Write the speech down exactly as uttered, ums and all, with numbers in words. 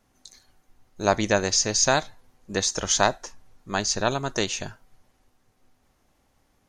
La vida de Cèsar, destrossat, mai serà la mateixa.